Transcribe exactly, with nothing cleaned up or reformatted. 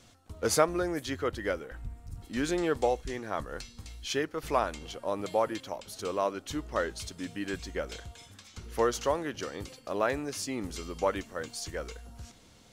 Assembling the G-Code together. Using your ball peen hammer, shape a flange on the body tops to allow the two parts to be beaded together. For a stronger joint, align the seams of the body parts together.